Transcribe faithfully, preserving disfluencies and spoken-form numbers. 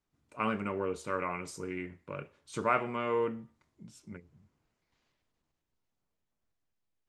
I don't even know where to start, honestly. But survival mode, it's amazing.